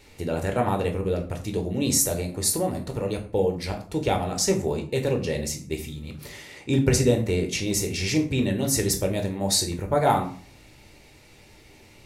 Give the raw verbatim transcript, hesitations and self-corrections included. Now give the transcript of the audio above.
dalla terra madre proprio dal Partito Comunista, che in questo momento però li appoggia. Tu chiamala, se vuoi, eterogenesi dei fini. Il presidente cinese Xi Jinping non si è risparmiato in mosse di propaganda.